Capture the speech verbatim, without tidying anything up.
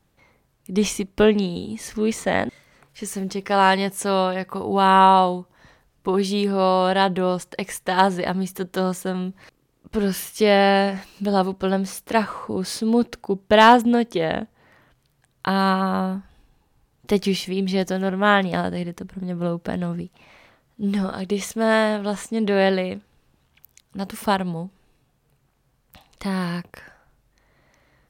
když si plní svůj sen, že jsem čekala něco jako wow, božího, radost, extázy a místo toho jsem prostě byla v úplném strachu, smutku, prázdnotě a teď už vím, že je to normální, ale tehdy to pro mě bylo úplně nový. No a když jsme vlastně dojeli na tu farmu, tak